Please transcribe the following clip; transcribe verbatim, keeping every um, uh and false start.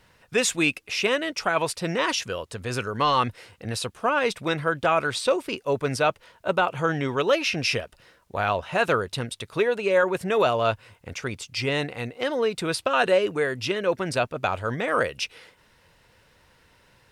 This week, Shannon travels to Nashville to visit her mom and is surprised when her daughter Sophie opens up about her new relationship, while Heather attempts to clear the air with Noella and treats Jen and Emily to a spa day where Jen opens up about her marriage.